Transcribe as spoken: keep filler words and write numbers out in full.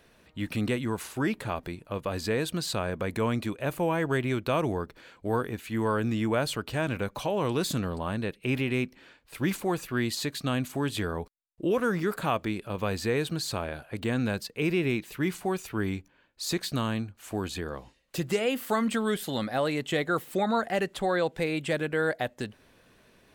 You can get your free copy of Isaiah's Messiah by going to F O I radio dot org, or if you are in the U S or Canada, call our listener line at eight eight eight, three four three, six nine four zero. Order your copy of Isaiah's Messiah. Again, that's eight eight eight, three four three, six nine four zero. Today from Jerusalem, Elliot Jager, former editorial page editor at the